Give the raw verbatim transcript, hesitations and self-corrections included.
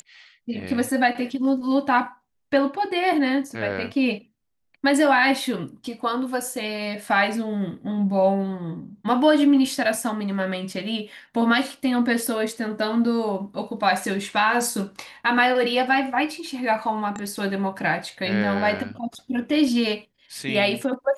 E que É, você vai ter que lu- lutar pelo poder, né? Você vai ter é, que. Mas eu acho que quando você faz um, um bom, uma boa administração minimamente ali, por mais que tenham pessoas tentando ocupar seu espaço, a maioria vai, vai te enxergar como uma pessoa democrática e não vai é, tentar te proteger. E aí sim, foi o que